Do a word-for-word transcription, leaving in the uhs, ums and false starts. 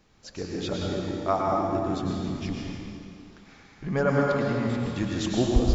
que é de janeiro a dois mil e vinte e um. Primeiramente, queríamos pedir desculpas